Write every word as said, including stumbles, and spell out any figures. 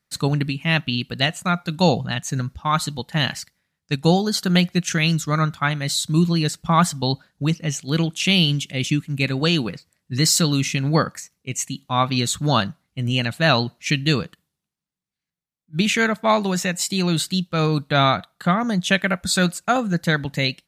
is going to be happy, but that's not the goal. That's an impossible task. The goal is to make the trains run on time as smoothly as possible with as little change as you can get away with. This solution works. It's the obvious one, and the N F L should do it. Be sure to follow us at Steelers Depot dot com and check out episodes of The Terrible Take